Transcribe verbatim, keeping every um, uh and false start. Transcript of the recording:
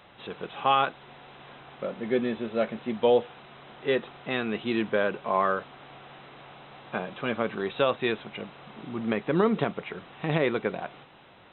if it's hot. But the good news is I can see both it and the heated bed are at twenty-five degrees Celsius, which would make them room temperature. Hey, look at that.